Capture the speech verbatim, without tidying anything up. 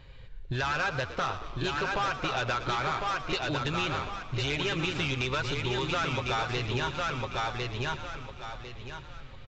Lara Dutta एक भारती अदाकारा ते उद्यमी ना जेहड़ियां मिस यूनिवर्स दो हज़ार मुकाबले दियां मुकाबले दियां